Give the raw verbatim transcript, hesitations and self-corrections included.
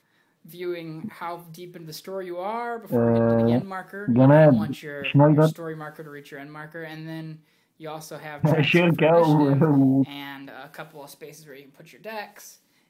viewing how deep into the story you are before you get to the end marker. You don't want your, your story marker to reach your end marker, and then you also have I should go and a couple of spaces where you can put your decks.